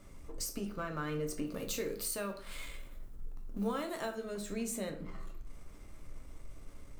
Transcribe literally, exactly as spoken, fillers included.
speak my mind and speak my truth. So one of the most recent